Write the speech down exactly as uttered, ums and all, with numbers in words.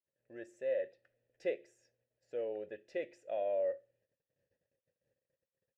reset ticks. So the ticks are